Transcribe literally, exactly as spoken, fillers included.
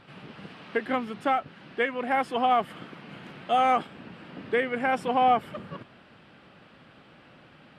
Here comes the top. David Hasselhoff. Uh, David Hasselhoff.